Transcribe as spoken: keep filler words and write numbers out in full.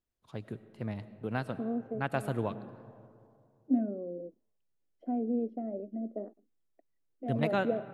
คอยกึกใช่ไหมดูน่าสนน่าจะสะดวกเออใช่พี่ใช่น่าจะหรือไม่ก็